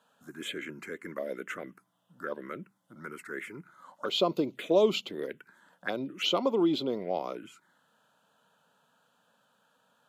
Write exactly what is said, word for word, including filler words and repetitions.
the decision taken by the Trump government administration, or something close to it. And some of the reasoning was